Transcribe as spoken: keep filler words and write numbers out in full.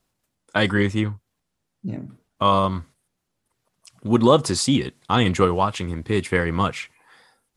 I agree with you. Yeah. Um, would love to see it. I enjoy watching him pitch very much.